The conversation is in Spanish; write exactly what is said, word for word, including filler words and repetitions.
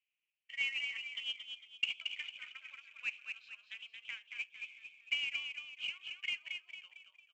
Estos trastornos, por supuesto, no son una limitante, pero yo me pregunto,